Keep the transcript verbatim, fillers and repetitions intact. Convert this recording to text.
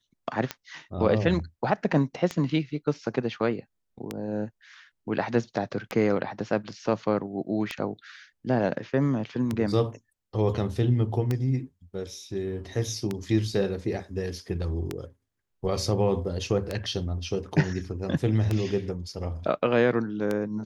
عارف. هو الفيلم، اه. وحتى كان تحس ان فيه في قصه كده شويه، و... والاحداث بتاع تركيا والاحداث قبل السفر وأوشا و... لا لا لا، الفيلم الفيلم جامد. بالظبط. هو كان فيلم كوميدي بس تحسه فيه رسالة، فيه أحداث كده و... وعصابات بقى، شوية أكشن على شوية كوميدي، فكان فيلم حلو جدا بصراحة. غيروا ال-